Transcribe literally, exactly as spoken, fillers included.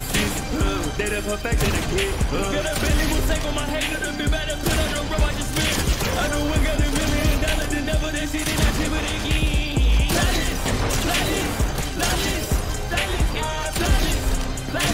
They done perfected the kid. Got a Bentley Motorcycle, my hater to be better. Put on the road, I just spit. I know we got a million dollars, then never that shit, then I tip it again. Flawless, flawless, flawless, flawless, flawless.